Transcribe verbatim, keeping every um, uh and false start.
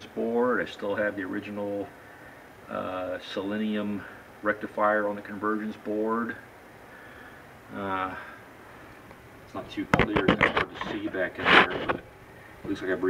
board. I still have the original uh, selenium rectifier on the convergence board. Uh, it's not too clear, it's hard to see back in there, but it looks like I